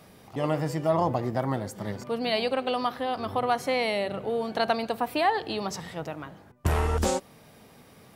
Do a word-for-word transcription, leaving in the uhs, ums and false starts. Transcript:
Yo necesito algo para quitarme el estrés. Pues mira, yo creo que lo mejor va a ser un tratamiento facial y un masaje geotermal.